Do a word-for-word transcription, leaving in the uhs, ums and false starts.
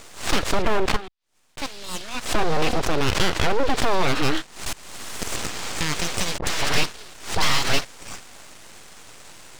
จะโดนทำส่งในอุจจาระแล้วมันจะเจอเหรอคะ